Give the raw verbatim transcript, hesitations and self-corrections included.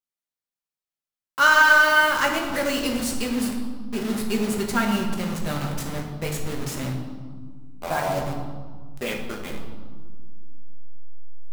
Uh, I didn't really, it was, it was, it was, it was the Tiny Tim's donuts, and they're basically the same. Oh, same for me.